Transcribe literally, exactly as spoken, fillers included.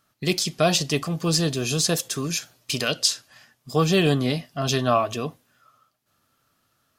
L'équipage était composé de Joseph Touge, pilote, Roger Lenier, ingénieur radio.